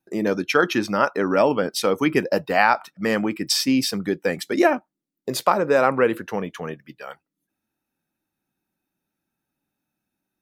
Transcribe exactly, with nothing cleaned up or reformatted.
you know, the church is not irrelevant. So if we could adapt, man, we could see some good things. But yeah, in spite of that, I'm ready for twenty twenty to be done.